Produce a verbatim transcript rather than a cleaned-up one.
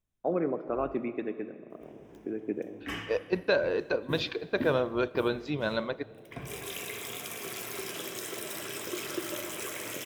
عمري ما اقتنعت بيه كده كده كده كده يعني. انت انت مش ك- انت كب- كبنزيما يعني لما